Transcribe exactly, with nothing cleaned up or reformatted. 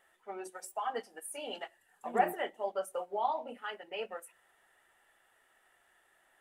crews responded to the scene. A resident told us the wall behind the neighbor's